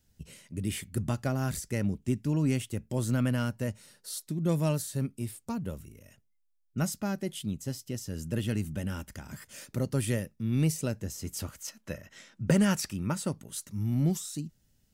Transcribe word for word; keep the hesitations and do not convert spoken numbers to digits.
Když k bakalářskému titulu ještě poznamenáte, studoval jsem i v Padově. Na zpáteční cestě se zdrželi v Benátkách, protože myslete si, co chcete. Benátský masopust musí